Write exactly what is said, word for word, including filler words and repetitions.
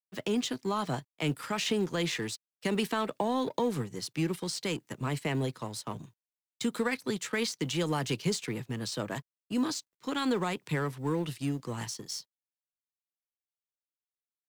of ancient lava and crushing glaciers can be found all over this beautiful state that my family calls home. To correctly trace the geologic history of Minnesota, you must put on the right pair of worldview glasses.